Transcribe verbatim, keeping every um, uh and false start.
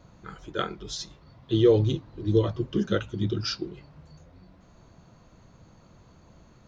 fidandosi, e Yogi ridivora tutto il carico di dolciumi.